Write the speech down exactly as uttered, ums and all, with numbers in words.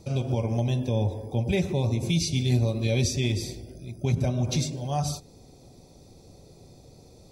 Por momentos complejos, difíciles, donde a veces cuesta muchísimo más